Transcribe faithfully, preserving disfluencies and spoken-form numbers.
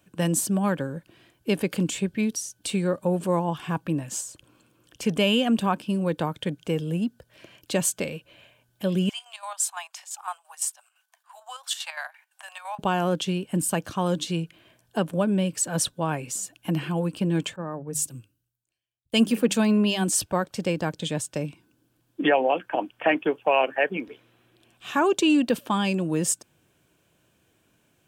than smarter if it contributes to your overall happiness. Today, I'm talking with Doctor Dilip Jeste, a leading neuroscientist on wisdom, who will share the neurobiology and psychology of what makes us wise and how we can nurture our wisdom. Thank you for joining me on Spark today, Doctor Jeste. You're welcome. Thank you for having me. How do you define wisdom?